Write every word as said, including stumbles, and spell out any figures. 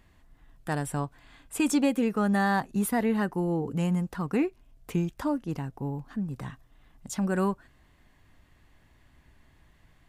따라서 새집에 들거나 이사를 하고 내는 턱을 들턱이라고 합니다. 참고로